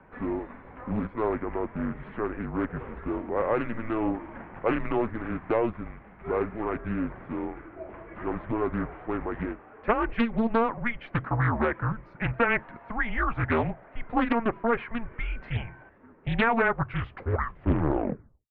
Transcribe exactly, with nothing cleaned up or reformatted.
So it would sound like I'm out there just trying to hit records and stuff. I, I didn't even know, I didn't even know I was gonna hit a thousand right when I did. So you know, I'm just going out there playing my game. Taji will not reach the career records. In fact, three years ago, he played on the freshman B team. He now averages twenty-four.